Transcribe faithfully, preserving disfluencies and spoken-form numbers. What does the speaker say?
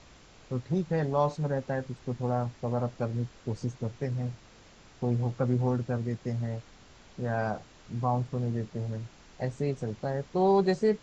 तो ठीक है, लॉस में रहता है तो उसको थोड़ा कवर अप करने की कोशिश करते हैं। कोई हो कभी होल्ड कर देते हैं या बाउंस होने देते हैं, ऐसे ही चलता है। तो जैसे